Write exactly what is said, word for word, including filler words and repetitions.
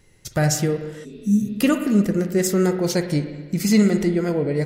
espacio. Y creo que el internet es una cosa que difícilmente yo me volvería